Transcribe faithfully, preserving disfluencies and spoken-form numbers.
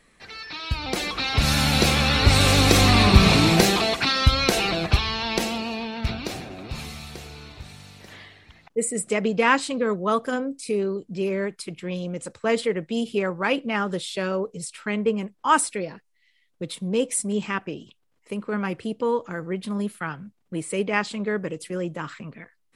This is Debbie Dachinger. Welcome to Dare to Dream. It's a pleasure to be here. Right now, the show is trending in Austria, which makes me happy. Think where my people are originally from. We say Dachinger, but it's really Dachinger.